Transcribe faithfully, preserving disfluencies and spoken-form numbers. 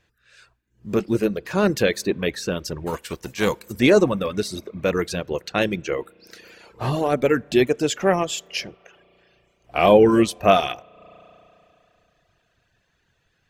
But within the context, it makes sense and works with the joke. The other one, though, and this is a better example of timing joke. Oh, I better dig at this cross. Choke. Hours pass.